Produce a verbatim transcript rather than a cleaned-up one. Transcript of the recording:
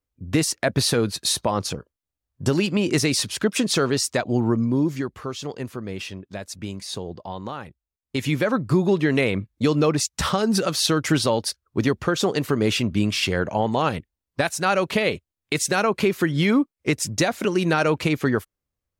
this episode's sponsor. Delete Me is a subscription service that will remove your personal information that's being sold online. If you've ever Googled your name, you'll notice tons of search results with your personal information being shared online. That's not okay. It's not okay for you. It's definitely not okay for your